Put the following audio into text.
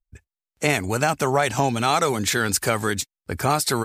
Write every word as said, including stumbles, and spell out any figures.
And without the right home and auto insurance coverage, the cost to